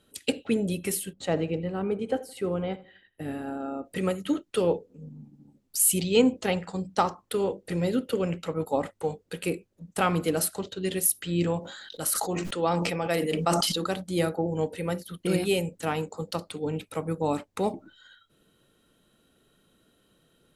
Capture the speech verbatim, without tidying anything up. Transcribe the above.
E quindi che succede? Che nella meditazione, eh, prima di tutto, mh, si rientra in contatto, prima di tutto, con il proprio corpo, perché tramite l'ascolto del respiro, l'ascolto anche magari del battito cardiaco, uno prima di tutto Sì. rientra in contatto con il proprio corpo